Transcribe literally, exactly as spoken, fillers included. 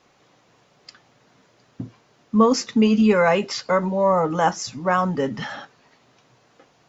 Most meteorites are more or less rounded.